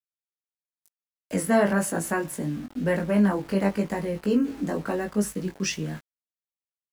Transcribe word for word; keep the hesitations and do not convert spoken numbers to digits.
Ez da erraz azaltzen, berben aukeraketarekin daukalako zerikusia.